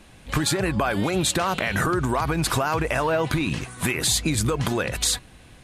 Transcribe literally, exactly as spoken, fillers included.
Presented by Wingstop and Herd Robbins Cloud L L P. This is The Blitz.